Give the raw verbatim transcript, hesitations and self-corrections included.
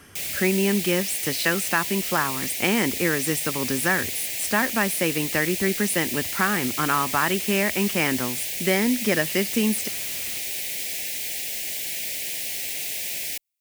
Premium gifts to show-stopping flowers and irresistible desserts. Start by saving thirty-three percent with Prime on all body care and candles. Then get a fifteen... St-